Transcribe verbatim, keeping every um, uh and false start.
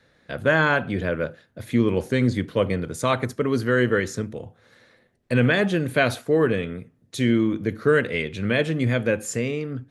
have that. You'd have a, a few little things you'd plug into the sockets, but it was very, very simple. And imagine fast forwarding to the current age, and imagine you have that same